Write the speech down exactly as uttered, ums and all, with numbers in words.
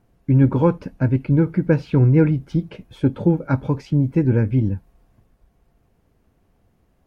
Une grotte avec une occupation néolithique se trouve à proximité de la ville.